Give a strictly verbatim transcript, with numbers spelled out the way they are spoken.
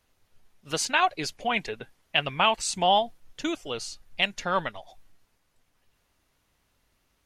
The snout is pointed and the mouth small, toothless, and terminal.